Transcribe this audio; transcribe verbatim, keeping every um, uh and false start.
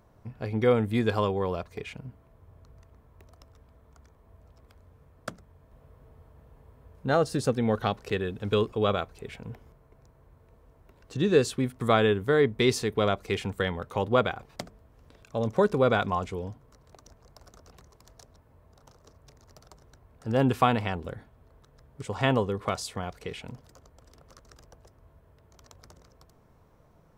I can go and view the Hello World application. Now let's do something more complicated and build a web application. To do this, we've provided a very basic web application framework called Web App. I'll import the Web App module and then define a handler, which will handle the requests from application.